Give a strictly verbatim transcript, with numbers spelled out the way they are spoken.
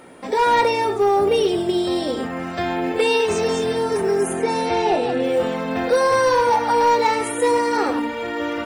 Agora eu vou mimir, beijinhos no seu coração.